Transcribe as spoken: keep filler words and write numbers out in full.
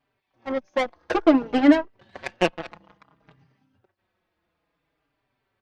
And it said, cook 'em, Vanna.